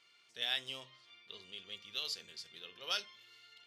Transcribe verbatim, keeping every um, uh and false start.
este año dos mil veintidós en el servidor global.